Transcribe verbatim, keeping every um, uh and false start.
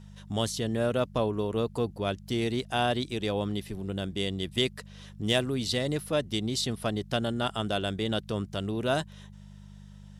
Monseigneur Paolo Rocco Gualtieri ary ireo amin'ny fivondronam-ben'ny évêque. Mialoha izay nefa dia nisy mifanetanana an-dalambe natao amin'ny tanora